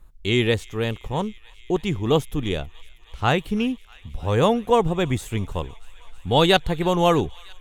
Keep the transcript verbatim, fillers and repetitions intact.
এই ৰেষ্টুৰেণ্টখন অতি হুলস্থূলীয়া, ঠাইখিনি ভয়ংকৰভাৱে বিশৃংখল। মই ইয়াত থাকিব নোৱাৰোঁ।